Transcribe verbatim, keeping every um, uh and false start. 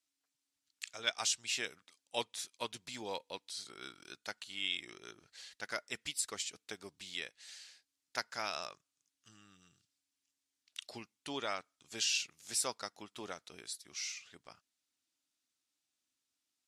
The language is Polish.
ale aż mi się od, odbiło od taki, taka epickość od tego bije. Taka mm, kultura, wyż, wysoka kultura to jest już chyba.